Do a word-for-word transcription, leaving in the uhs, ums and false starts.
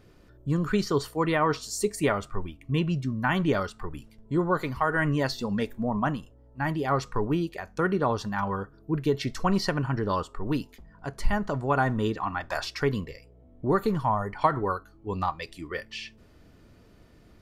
You increase those forty hours to sixty hours per week, maybe do ninety hours per week. You're working harder and yes, you'll make more money. ninety hours per week at thirty dollars an hour would get you twenty-seven hundred dollars per week, a tenth of what I made on my best trading day. Working hard, hard work will not make you rich.